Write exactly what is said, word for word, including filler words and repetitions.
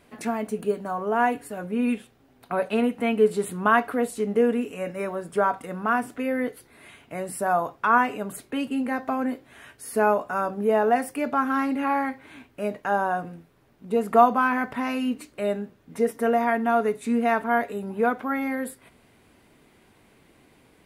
trying to get no likes or views or anything. It's just my Christian duty, and it was dropped in my spirits. And so I am speaking up on it. So, um, yeah, let's get behind her and um, just go by her page and just to let her know that you have her in your prayers.